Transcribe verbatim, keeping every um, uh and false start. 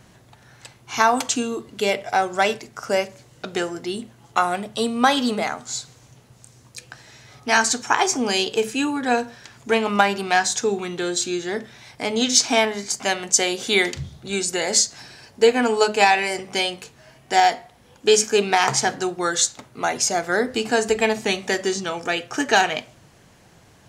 How to get a right-click ability on a Mighty Mouse. Now, surprisingly, if you were to bring a Mighty Mouse to a Windows user and you just handed it to them and say, here, use this, they're going to look at it and think that basically Macs have the worst mice ever, because they're going to think that there's no right click on it.